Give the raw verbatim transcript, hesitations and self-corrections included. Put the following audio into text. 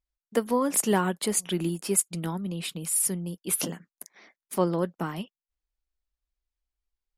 The world's largest religious denomination is Sunni Islam, followed by